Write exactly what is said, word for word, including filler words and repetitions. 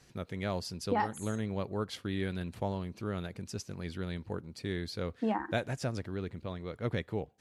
if nothing else. And so yes. lear- learning what works for you and then following through on that consistently is really important too. So yeah. that, that sounds like a really compelling book. Okay, cool.